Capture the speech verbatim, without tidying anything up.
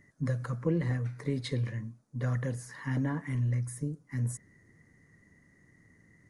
The couple have three children: daughters Hannah and Lexi, and